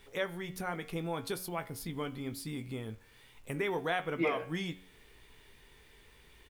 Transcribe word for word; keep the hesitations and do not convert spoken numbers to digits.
every time it came on, just so I can see Run D M C again. And they were rapping about yeah. Reed.